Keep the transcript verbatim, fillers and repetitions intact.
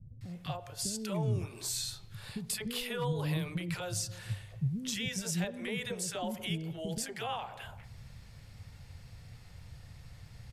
up stones to kill him because Jesus had made himself equal to God.